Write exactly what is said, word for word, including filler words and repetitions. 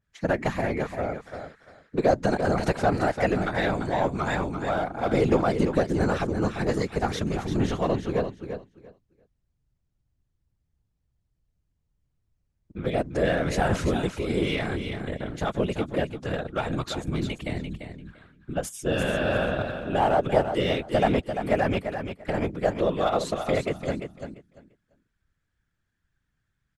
مش هرجع حاجه. ف بجد انا انا محتاج فعلا ان انا اتكلم معاهم واقعد معاهم وابين لهم قد ايه بجد ان انا حابب منهم حاجه زي كده عشان ما يفهمونيش غلط. بجد بجد مش عارف اقول لك ايه، يعني مش عارف اقول لك ايه بجد. الواحد مكسوف منك يعني. بس آه، لا لا بجد كلامك كلامك كلامك كلامك بجد والله اثر فيا جدا جدا.